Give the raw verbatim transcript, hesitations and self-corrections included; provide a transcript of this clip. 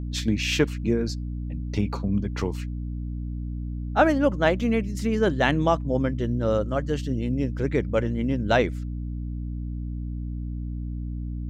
actually shift gears and take home the trophy. I mean, look, nineteen eighty-three is a landmark moment in uh, not just in Indian cricket, but in Indian life.